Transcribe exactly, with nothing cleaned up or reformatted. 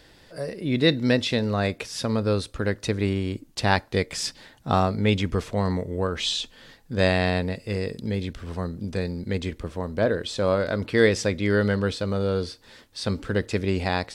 Uh, you did mention like some of those productivity tactics uh, made you perform worse than it made you perform than made you perform better. So I'm curious, like, do you remember some of those, some productivity hacks